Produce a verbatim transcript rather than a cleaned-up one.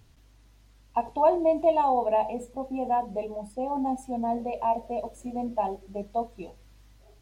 Actualmente la obra es propiedad del Museo Nacional de Arte Occidental de Tokio.